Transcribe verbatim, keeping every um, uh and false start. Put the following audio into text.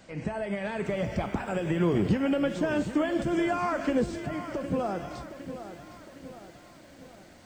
Entrar en el arca y escapar del diluvio. Giving them a chance to enter the ark and escape the flood.